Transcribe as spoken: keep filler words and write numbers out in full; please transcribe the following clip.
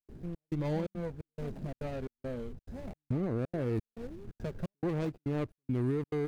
Mowing over there with my daughter. All right. So we're hiking out from the river